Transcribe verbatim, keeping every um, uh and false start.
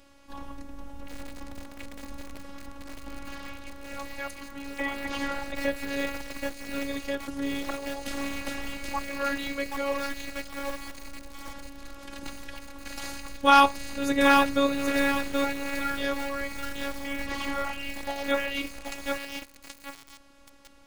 Wow, there's a guy building, there's a guy building, yeah, boring, yeah, ready, ready.